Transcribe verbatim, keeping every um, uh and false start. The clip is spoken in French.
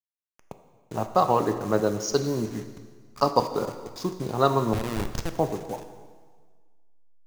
La parole est à Madame Sabine Buis, rapporteure, pour soutenir l'amendement numéro cinquante-trois.